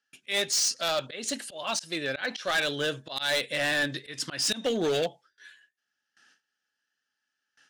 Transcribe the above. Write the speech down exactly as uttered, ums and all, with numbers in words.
It's a basic philosophy that I try to live by, and it's my simple rule.